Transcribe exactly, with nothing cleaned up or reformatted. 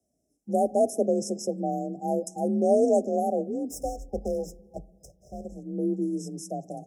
that that's the basics of mine. I, I know like a lot of weird stuff, but there's a ton of movies and stuff that